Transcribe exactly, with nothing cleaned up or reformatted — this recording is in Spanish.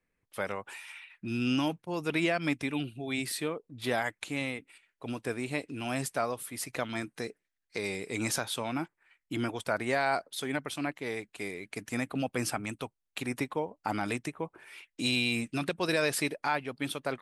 pero no podría emitir un juicio ya que, como te dije, no he estado físicamente eh, en esa zona y me gustaría, soy una persona que, que, que tiene como pensamiento crítico, analítico, y no te podría decir, ah, yo pienso tal